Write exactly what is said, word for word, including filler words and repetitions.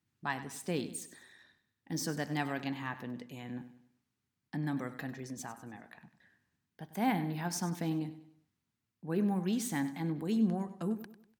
by the states. And so that never again happened in a number of countries in South America. But then you have something way more recent and way more open.